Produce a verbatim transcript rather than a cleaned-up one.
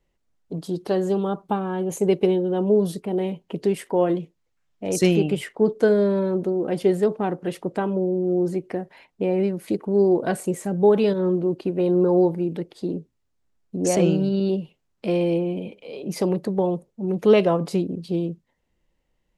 de trazer uma paz, assim, dependendo da música, né, que tu escolhe. Aí tu fica Sim. escutando, às vezes eu paro para escutar música, e aí eu fico, assim, saboreando o que vem no meu ouvido aqui. E Sim. aí, é, isso é muito bom, é muito legal de, de,